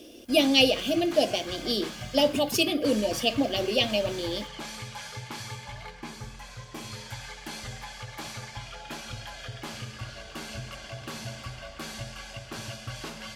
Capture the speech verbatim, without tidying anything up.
ยังไงอย่าให้มันเกิดแบบนี้อีกแล้วท็อปชิ้นอื่นๆเหนือเช็คหมดแล้วหรือยังในวันนี้